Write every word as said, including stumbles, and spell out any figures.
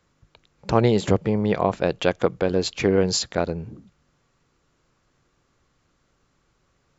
Tawny IS dropping Me off At Jacob Ballas Children's Garden